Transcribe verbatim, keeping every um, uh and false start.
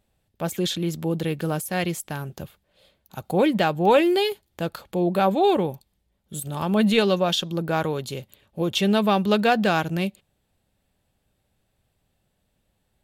— послышались бодрые голоса арестантов. «А коль довольны, так по уговору. Знамо дело, ваше благородие, очень вам благодарны.